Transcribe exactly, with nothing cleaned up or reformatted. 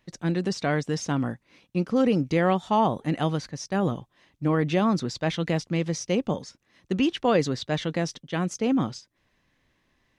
under the stars this summer, including Daryl Hall and Elvis Costello, Norah Jones with special guest Mavis Staples, the Beach Boys with special guest John Stamos,